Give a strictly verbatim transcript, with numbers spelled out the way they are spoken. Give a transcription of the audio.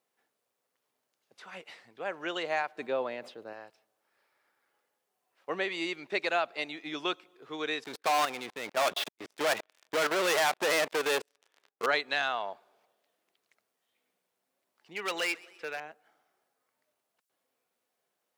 Do I, do I really have to go answer that? Or maybe you even pick it up and you, you look who it is who's calling and you think, oh, geez, do I, do I really have to answer this right now? Can you relate to that?